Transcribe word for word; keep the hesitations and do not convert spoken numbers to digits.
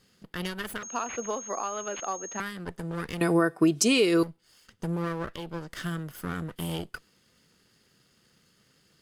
I know that's not possible for all of us all the time, but the more inner work we do, the more we're able to come from a